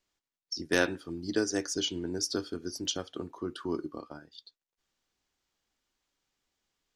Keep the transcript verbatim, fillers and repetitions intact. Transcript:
Sie werden vom niedersächsischen Minister für Wissenschaft und Kultur überreicht.